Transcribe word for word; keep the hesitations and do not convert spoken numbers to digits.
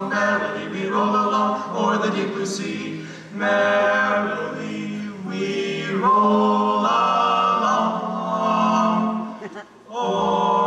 Merrily we roll along o'er the deep blue sea. Merrily we roll along.